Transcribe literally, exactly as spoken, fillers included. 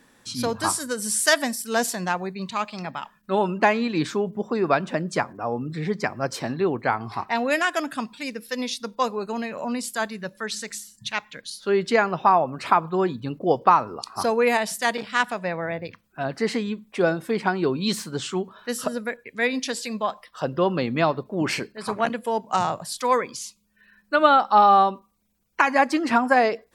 So this is the seventh lesson that we've been talking about. 那我们但以理书不会完全讲的，我们只是讲到前六章哈。And we're not going to complete finish the book. We're going to only study the first six chapters. 所以这样的话，我们差不多已经过半了哈。So we have studied half of it already. 呃，这是一卷非常有意思的书。This is a very, very interesting book. 很多美妙的故事。There's a wonderful uh, stories. 那么呃，大家经常在